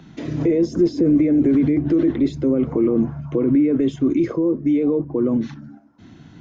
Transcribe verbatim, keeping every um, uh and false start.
Es descendiente directo de Cristóbal Colón, por vía de su hijo Diego Colón.